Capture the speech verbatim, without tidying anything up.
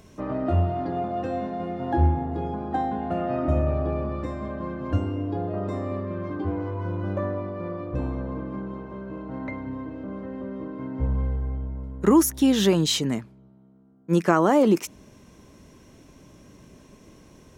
Русские женщины. Николай Алексеевич.